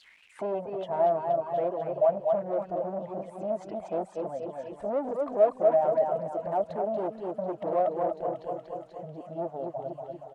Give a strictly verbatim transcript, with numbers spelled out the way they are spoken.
Seeing the child in the cradle in one corner of the room, he seized it hastily, threw his cloak around it, and was about to leave when the door opened, and the evil one